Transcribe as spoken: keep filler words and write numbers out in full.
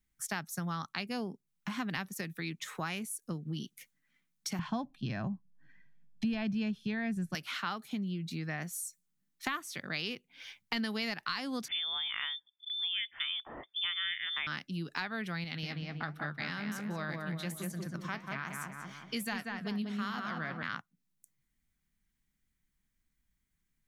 steps. And while I go, I have an episode for you twice a week to help you. The idea here is, is like, how can you do this faster, right? And the way that I will tell you ever join any of, any of our programs, programs or, or if you just listen, listen to the podcast, podcast is that, is that when you have a roadmap,